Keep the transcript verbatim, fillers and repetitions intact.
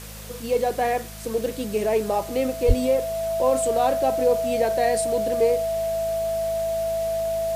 किया जाता है समुद्र की गहराई मापने के लिए, और सोनार का प्रयोग किया जाता है समुद्र में